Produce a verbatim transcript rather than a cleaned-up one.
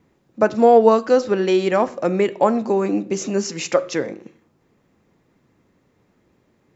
but more workers were laid off amid ongoing business restructuring